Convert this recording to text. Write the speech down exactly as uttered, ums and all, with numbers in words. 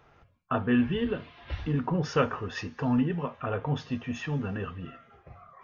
À Belleville, il consacre ses temps libres à la constitution d'un herbier.